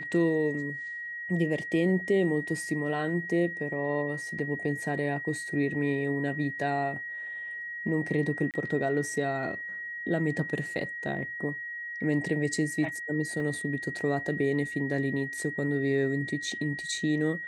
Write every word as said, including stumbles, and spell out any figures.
molto divertente, molto stimolante, però se devo pensare a costruirmi una vita, non credo che il Portogallo sia la meta perfetta, ecco. Mentre invece in Svizzera mi sono subito trovata bene fin dall'inizio quando vivevo in Tic- in Ticino